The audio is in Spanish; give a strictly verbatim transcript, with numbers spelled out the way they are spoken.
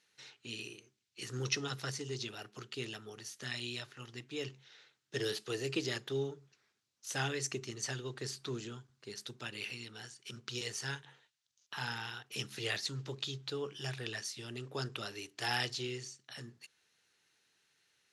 eh, es mucho más fácil de llevar porque el amor está ahí a flor de piel. Pero después de que ya tú sabes que tienes algo que es tuyo, que es tu pareja y demás, empieza a enfriarse un poquito la relación en cuanto a detalles,